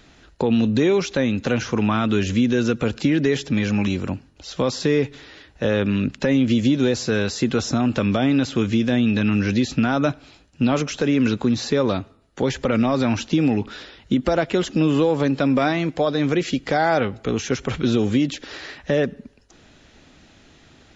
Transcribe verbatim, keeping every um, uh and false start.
como Deus tem transformado as vidas a partir deste mesmo livro. Se você um, tem vivido essa situação também na sua vida, ainda não nos disse nada, nós gostaríamos de conhecê-la, pois para nós é um estímulo e para aqueles que nos ouvem também podem verificar pelos seus próprios ouvidos uh,